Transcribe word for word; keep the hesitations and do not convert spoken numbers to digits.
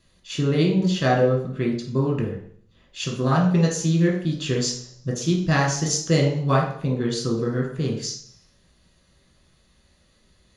She lay in the shadow of a great boulder. Chauvelin could not see her features, but he passed his thin, white fingers over her face.